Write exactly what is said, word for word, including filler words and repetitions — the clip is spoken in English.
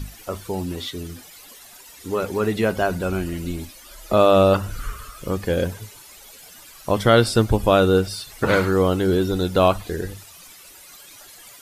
a full mission. What What did you have to have done on your knee? Uh, okay. I'll try to simplify this for everyone who isn't a doctor.